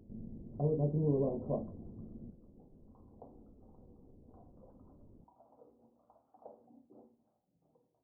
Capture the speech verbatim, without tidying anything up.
I would like to move around clock.